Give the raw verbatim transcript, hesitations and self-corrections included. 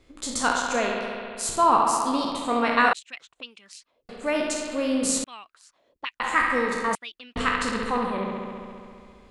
to touch Drake. Sparks leaped from my outstretched fingers. Great green sparks that crackled as they impacted upon him.